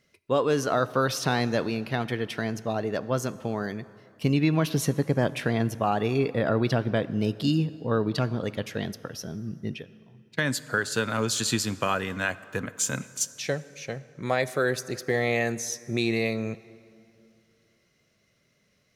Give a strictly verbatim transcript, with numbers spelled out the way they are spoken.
What was our first time that we encountered a trans body that wasn't porn? Can you be more specific about trans body? Are we talking about naked, or are we talking about like a trans person in general? Trans person. I was just using body in the academic sense. Sure, sure. My first experience meeting